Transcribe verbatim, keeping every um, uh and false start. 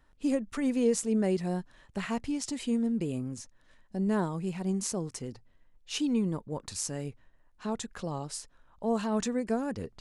He had previously made her the happiest of human beings, and now he had insulted. She knew not what to say, how to class, or how to regard it.